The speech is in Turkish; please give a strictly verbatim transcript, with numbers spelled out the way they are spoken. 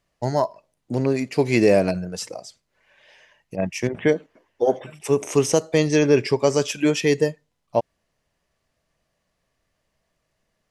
Ama bunu çok iyi değerlendirmesi lazım. Yani çünkü o fı- fırsat pencereleri çok az açılıyor şeyde.